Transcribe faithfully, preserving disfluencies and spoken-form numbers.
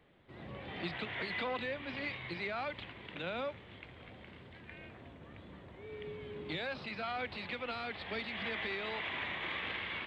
He's, he's caught him, is he? Is he out? No. Yes, he's out. He's given out, waiting for the appeal.